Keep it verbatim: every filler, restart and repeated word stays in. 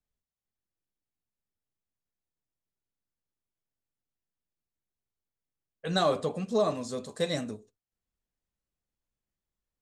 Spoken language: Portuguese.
Não, eu tô com planos, eu tô querendo.